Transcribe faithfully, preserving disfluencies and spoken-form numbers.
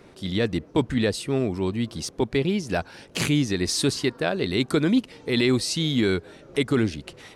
qu'il y a des populations aujourd'hui qui se paupérisent. La crise, elle est sociétale, elle est économique, elle est aussi euh, écologique.